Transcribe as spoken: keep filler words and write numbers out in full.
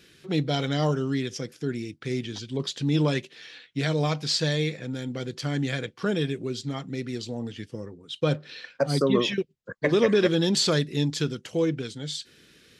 It took me about an hour to read. It's like thirty-eight pages. It looks to me like you had a lot to say, and then by the time you had it printed, it was not maybe as long as you thought it was. But it uh, gives you a little bit of an insight into the toy business.